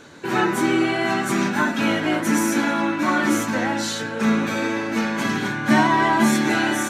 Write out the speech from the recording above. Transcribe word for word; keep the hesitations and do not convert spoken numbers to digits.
From tears, I'll give it to someone special. Last